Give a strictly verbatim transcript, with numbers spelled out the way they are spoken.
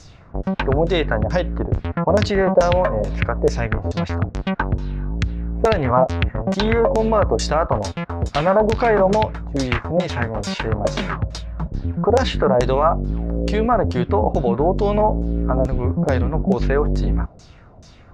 ロボデータに入っている同じデータを使って再現しました。さらには ディーエー コンバートした後のアナログ回路も忠実に再現しています。クラッシュとライドはきゅうまるきゅうとほぼ同等のアナログ回路の構成をしています。